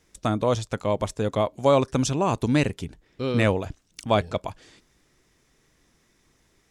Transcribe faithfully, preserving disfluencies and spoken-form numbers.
jostain toisesta kaupasta, joka voi olla tämmöisen laatumerkin mm. neule vaikkapa.